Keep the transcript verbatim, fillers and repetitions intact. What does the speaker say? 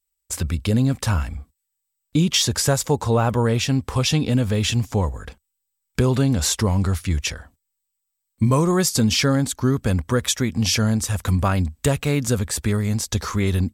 It's the beginning of time. Each successful collaboration pushing innovation forward, building a stronger future. Motorist Insurance Group and Brick Street Insurance have combined decades of experience to create an